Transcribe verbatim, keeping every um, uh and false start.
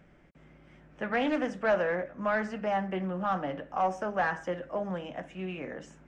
The reign of his brother, Marzuban bin Muhammad, also lasted only a few years.